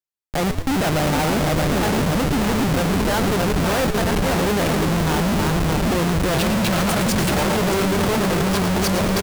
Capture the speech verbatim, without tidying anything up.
ein Ziel dabei habe, aber ich habe wirklich wirklich das ist dafür, dass ich neue Charaktere ergeben habe und der